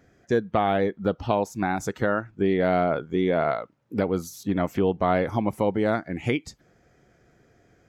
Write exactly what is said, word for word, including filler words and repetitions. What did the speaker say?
by the Pulse massacre, the uh, the uh, that was you know fueled by homophobia and hate.